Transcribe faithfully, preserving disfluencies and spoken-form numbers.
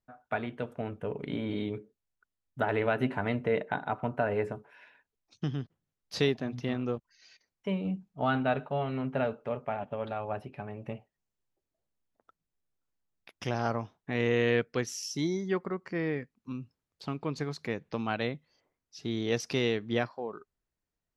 palito, punto. Y dale, básicamente a, a punta de eso. Sí, te Ujú. entiendo. Sí, o andar con un traductor para todo lado, básicamente. Claro. Eh, pues sí, yo creo que mm, son consejos que tomaré si es que viajo